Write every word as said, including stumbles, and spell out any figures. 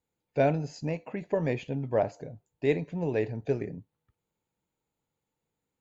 Found in the Snake Creek Formation of Nebraska, dating from the late Hemphillian.